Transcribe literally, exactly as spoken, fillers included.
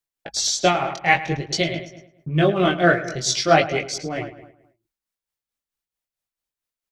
stopped after the tenth. No one on Earth has tried to explain.